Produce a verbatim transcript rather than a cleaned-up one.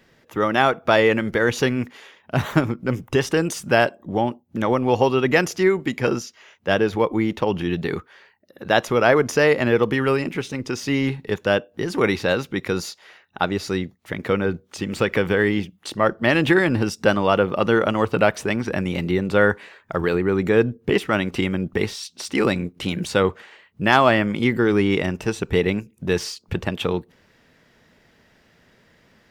thrown out by an embarrassing uh, distance that won't, no one will hold it against you because that is what we told you to do. That's what I would say, and it'll be really interesting to see if that is what he says, because obviously Francona seems like a very smart manager and has done a lot of other unorthodox things, and the Indians are a really, really good base running team and base stealing team. So now I am eagerly anticipating this potential